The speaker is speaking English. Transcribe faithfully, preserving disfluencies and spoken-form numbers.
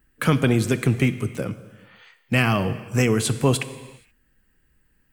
companies that compete with them. Now, they were supposed to